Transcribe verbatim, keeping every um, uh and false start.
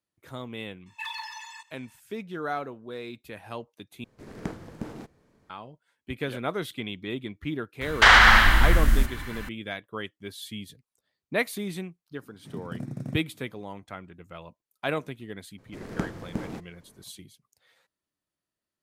come in and figure out a way to help the team now, because yep. another skinny big and Peter Carey, I don't think is going to be that great this season. Next season, different story. Bigs take a long time to develop. I don't think you're going to see Peter Carey play many minutes this season.